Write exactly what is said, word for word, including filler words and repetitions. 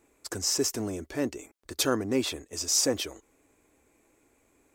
consistently impending, determination is essential.